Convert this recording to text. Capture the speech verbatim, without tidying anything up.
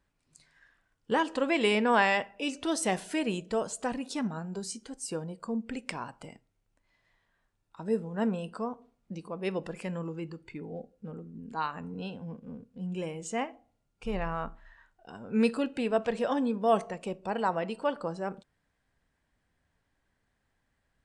L'altro veleno è: il tuo sé ferito sta richiamando situazioni complicate. Avevo un amico, dico avevo perché non lo vedo più, non lo, da anni, un inglese, che era, uh, mi colpiva perché ogni volta che parlava di qualcosa